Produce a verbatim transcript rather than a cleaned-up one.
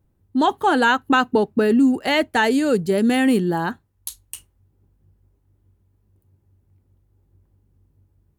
mọ́kànlá papọ̀ pẹ̀lú ẹẹ́ta yóò jẹ́ mẹ́rìnlá.